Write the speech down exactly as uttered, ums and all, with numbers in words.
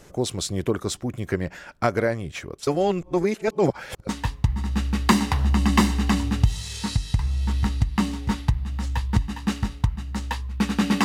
Космос не только спутниками ограничиваться. Вон, вы их готовы.